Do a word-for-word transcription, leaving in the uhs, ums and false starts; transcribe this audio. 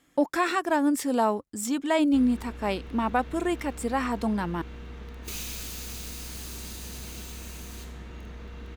अखा हाग्रा ओनसोलाव जिप लाइनिंनि थाखाय माबाफोर रैखाथि राहा दं नामा?